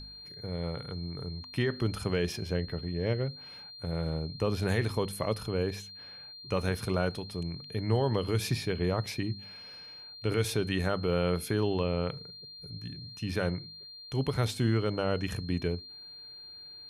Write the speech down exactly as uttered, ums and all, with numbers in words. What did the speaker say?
uh, een, een keerpunt geweest in zijn carrière. Uh, dat is een hele grote fout geweest. Dat heeft geleid tot een enorme Russische reactie. De Russen die hebben veel, uh, die, die zijn troepen gaan sturen naar die gebieden.